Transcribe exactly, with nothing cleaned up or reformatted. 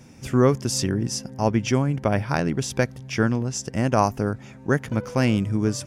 Throughout the series, I'll be joined by highly respected journalist and author Rick McLean, who is